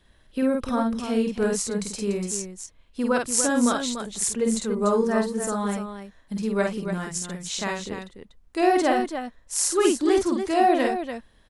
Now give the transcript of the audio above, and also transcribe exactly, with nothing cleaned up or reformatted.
Hereupon Kay burst into tears. He wept so much that the splinter rolled out of his eye, and he recognized her and shouted, "Gerda! Sweet little Gerda!